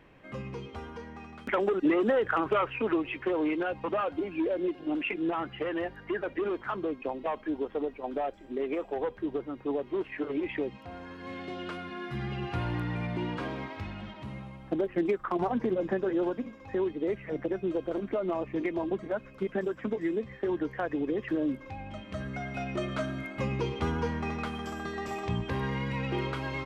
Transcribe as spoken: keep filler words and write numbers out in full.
정부 내내 강사 수도 지켜오이나 보다 비기 아니 몸식나 전에 뒤다 뒤로 탐도 정가 피고서 정가 내게 고거 피고서 그거 두 쉬어 근데 현재 가만히는 텐도 여거디 세우지래 그래서 이거 다른 plan 나오시게 망고지가 디펜더 친구 유닛 세우도 차지우래 주는